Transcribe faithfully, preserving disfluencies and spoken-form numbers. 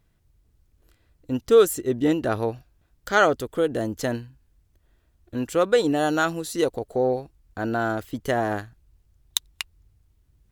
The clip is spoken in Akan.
Ntoosi ebien da hɔ. Carrot kor da nkyɛn. Ntorɔba nyinaa n'ahosu yɛ kɔkɔɔ anaa fitaa.